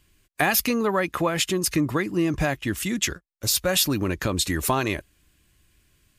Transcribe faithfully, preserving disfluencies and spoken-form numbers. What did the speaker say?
Asking the right questions can greatly impact your future, especially when it comes to your finance.